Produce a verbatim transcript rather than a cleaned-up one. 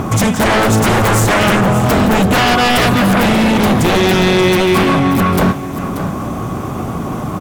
Too close to the sun, we gotta have a free day.